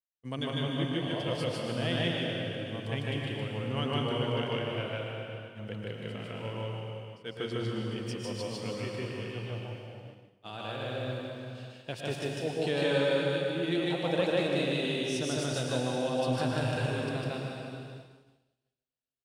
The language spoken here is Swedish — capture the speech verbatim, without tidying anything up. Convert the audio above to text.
Man är mycket tröst, men nej, man tänker inte på det. Nu har jag inte varit på det här en vecka ungefär. Och det är plötsligt som det inte så bara så till. Ja, det är häftigt. Och vi hoppar direkt in i semestern och allt som händer.